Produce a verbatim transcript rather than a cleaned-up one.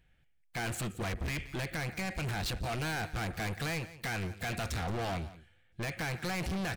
การฝึกไหวพริบและการแก้ปัญหาเฉพาะหน้าผ่านการแกล้งกันการตถาวรและการแกล้งที่หนัก